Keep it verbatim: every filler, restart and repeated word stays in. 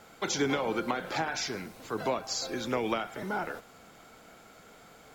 I want you to know that my passion for butts is no laughing matter.